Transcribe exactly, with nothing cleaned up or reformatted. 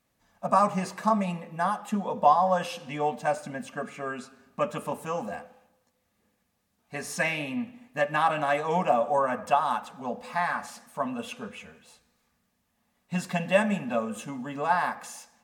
about his coming not to abolish the Old Testament scriptures, but to fulfill them. His saying that not an iota or a dot will pass from the scriptures. His condemning those who relax